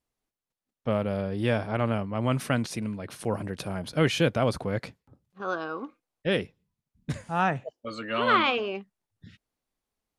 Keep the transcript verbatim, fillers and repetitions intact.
But uh, yeah, I don't know. My one friend's seen him like four hundred times. Oh shit, that was quick. Hello. Hey. Hi. How's it going? Hi.